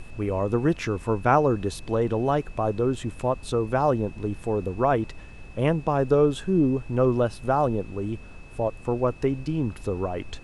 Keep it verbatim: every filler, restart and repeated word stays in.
We are the richer for valor displayed alike by those who fought so valiantly for the right, and by those who, no less valiantly, fought for what they deemed the right.